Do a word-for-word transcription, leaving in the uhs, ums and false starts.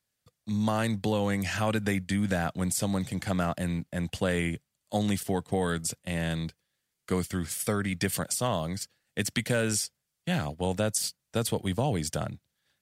mind-blowing. How did they do that when someone can come out and, and play only four chords and go through thirty different songs? It's because, yeah, well, that's that's what we've always done.